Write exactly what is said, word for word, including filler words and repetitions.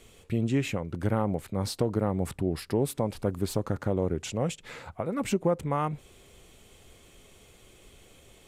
pięćdziesiąt gramów na sto gramów tłuszczu, stąd tak wysoka kaloryczność, ale na przykład ma